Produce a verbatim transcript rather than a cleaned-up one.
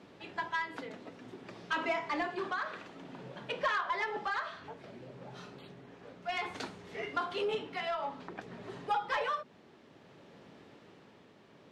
ng cancer. Abe, alam niyo ba? Ikaw, alam mo ba? Pwes, makinig kayo. Huwag kayo